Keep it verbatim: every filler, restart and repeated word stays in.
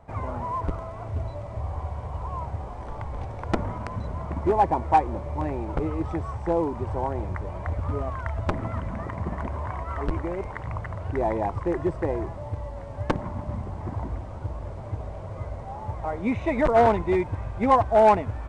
I feel like I'm fighting a plane. It, it's just so disorienting. Yeah. Are you good? Yeah, yeah. Stay, just stay. All right, you should. You're on him, dude. You are on him.